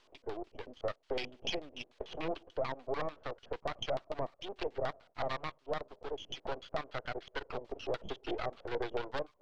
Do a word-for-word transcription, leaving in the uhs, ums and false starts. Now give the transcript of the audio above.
e incendi smurte ambulantă se face acum integrat, a rămas doar București și Constanța care sper că în cursul acestui an să le rezolvăm,